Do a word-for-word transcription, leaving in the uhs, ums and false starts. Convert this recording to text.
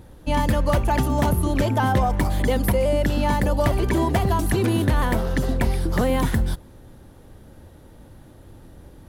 Me I no go try to hustle, make a walk. Them say me I no go fit to make 'em see me now. Oh yeah.